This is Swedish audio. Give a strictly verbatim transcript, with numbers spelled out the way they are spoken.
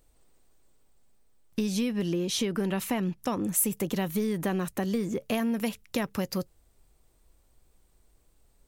I juli tjugohundrafemton sitter gravida Nathalie en vecka på ett hotell